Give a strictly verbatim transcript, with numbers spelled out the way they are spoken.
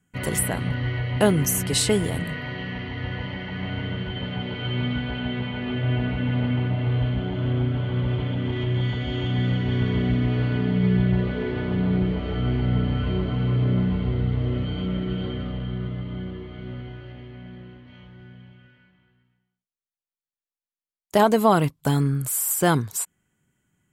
Önsketjejen. Det hade varit den sämsta